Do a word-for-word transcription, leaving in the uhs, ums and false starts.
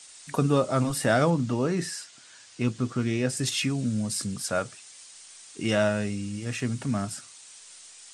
Quando anunciaram o dois, eu procurei assistir o um, assim, sabe? E aí achei muito massa.